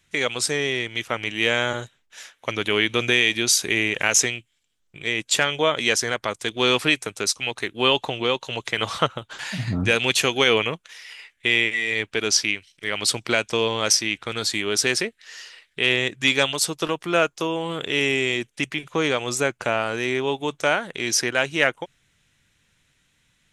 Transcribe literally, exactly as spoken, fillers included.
Digamos, eh, mi familia, cuando yo voy donde ellos, eh, hacen eh, changua y hacen aparte huevo frito. Entonces, como que huevo con huevo, como que no, Ajá. ya es mucho huevo, ¿no? Eh, pero sí, digamos, un plato así conocido es ese. Eh, digamos, otro plato eh, típico, digamos, de acá de Bogotá es el ajiaco.